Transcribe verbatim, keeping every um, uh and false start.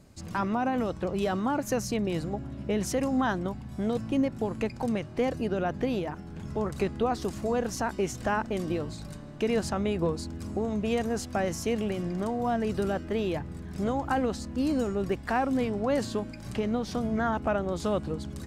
amar al otro y amarse a sí mismo, el ser humano no tiene por qué cometer idolatría, porque toda su fuerza está en Dios. Queridos amigos, un viernes para decirle no a la idolatría, no a los ídolos de carne y hueso que no son nada para nosotros.